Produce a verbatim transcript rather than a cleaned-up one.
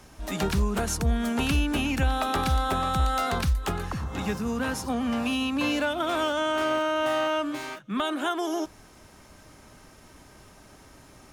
دیگه دور از اون میمیرم، دیگه دور از اون میمیرم. من همون